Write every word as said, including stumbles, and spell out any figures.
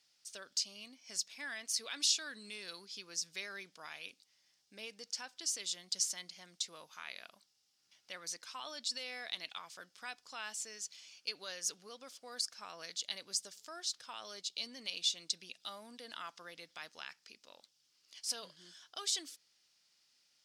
thirteen, his parents, who I'm sure knew he was very bright, made the tough decision to send him to Ohio. There was a college there, and it offered prep classes. It was Wilberforce College, and it was the first college in the nation to be owned and operated by Black people. So mm-hmm. Ocean